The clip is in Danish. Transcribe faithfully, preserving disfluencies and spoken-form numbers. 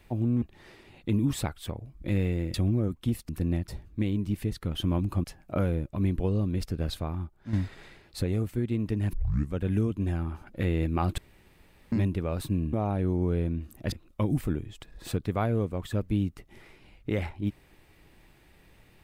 Og hun en usagt sorg. Øh, så hun var jo gift den nat med en af de fiskere, som omkom, øh, og mine brødre mistede deres far. Mm. Så jeg var født ind i den her, hvor der lå den her øh, meget mm. men det var også sådan, var jo øh, altså, og uforløst. Så det var jo at vokse op i et, ja, i